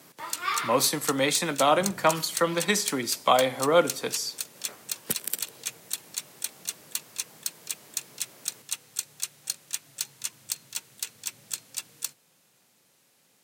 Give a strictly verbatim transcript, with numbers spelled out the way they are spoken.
Most information about him comes from the histories by Herodotus.